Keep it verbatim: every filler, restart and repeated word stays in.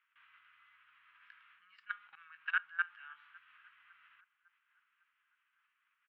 Незнакомый, да, да, да.